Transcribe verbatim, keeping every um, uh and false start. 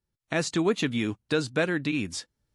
As to which of you does better deeds.